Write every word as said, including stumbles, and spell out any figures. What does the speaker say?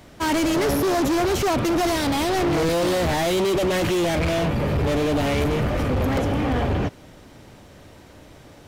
अरे नहीं ना सोच रहा मैं शॉपिंग करने आना है मुझे है ही नहीं करना कि यार मेरे को है ही नहीं